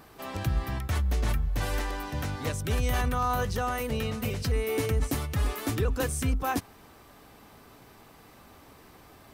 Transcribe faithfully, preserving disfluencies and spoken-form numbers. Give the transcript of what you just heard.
Yes, me and all join in the chase. You could see Pat